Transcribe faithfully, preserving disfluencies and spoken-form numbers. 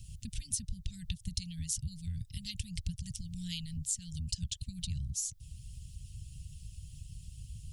The principal part of the dinner is over, and I drink but little wine and seldom touch cordials.